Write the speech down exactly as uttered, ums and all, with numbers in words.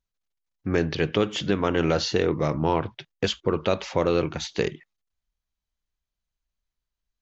Mentre tots demanen la seva mort, és portat fora del castell.